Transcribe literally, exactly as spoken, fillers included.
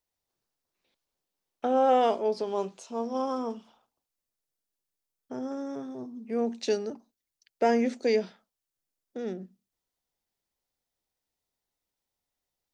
A! O zaman tamam. A! Yok canım. Ben yufkayı Hımm.